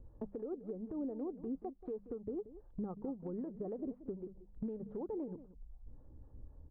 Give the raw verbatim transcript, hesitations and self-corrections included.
అసలు జంతువులను డీసెక్ట్ చేస్తుంటే నాకు ఒళ్ళు జలవిరుస్తుంది. నేను చూడలేను.